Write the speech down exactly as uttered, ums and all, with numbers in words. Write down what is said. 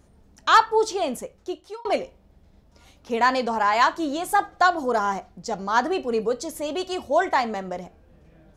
आप पूछिए इनसे कि क्यों मिले। खेड़ा ने दोहराया कि यह सब तब हो रहा है जब माधवी पुरी बुच्च सेबी की होल टाइम मेंबर है।